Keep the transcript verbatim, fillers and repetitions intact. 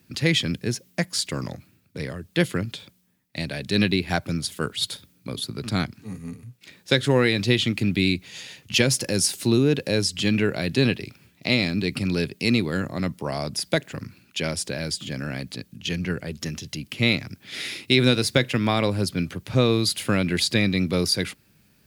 Representation is external. They are different, and identity happens first most of the time. Mm-hmm. Sexual orientation can be just as fluid as gender identity, and it can live anywhere on a broad spectrum, just as gender, ident- gender identity can. Even though the spectrum model has been proposed for understanding both sexual